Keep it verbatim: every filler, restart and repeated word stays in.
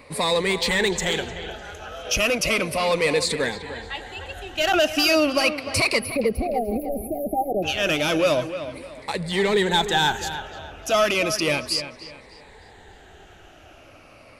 Follow me, Channing Tatum. Channing Tatum, follow me on Instagram. I think if you get him a few, like, tickets to the tour. Channing, I will. Uh, you don't even have to ask. It's already in his D Ms.